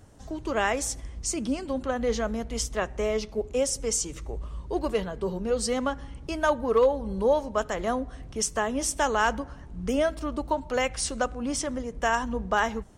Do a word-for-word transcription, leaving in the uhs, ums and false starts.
culturais, seguindo um planejamento estratégico específico. O governador Romeu Zema inaugurou o novo batalhão que está instalado dentro do complexo da Polícia Militar no bairro